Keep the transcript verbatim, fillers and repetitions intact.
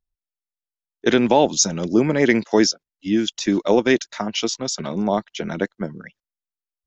It involves an illuminating poison, used to elevate consciousness and unlock genetic memory.